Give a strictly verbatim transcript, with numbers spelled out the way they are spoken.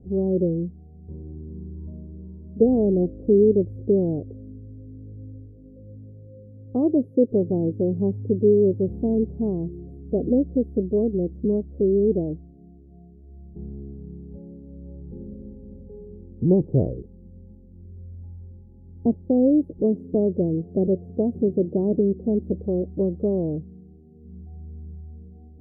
writing. Barren of creative spirit. All the supervisor has to do is assign tasks that make his subordinates more creative. Motto. A phrase or slogan that expresses a guiding principle or goal.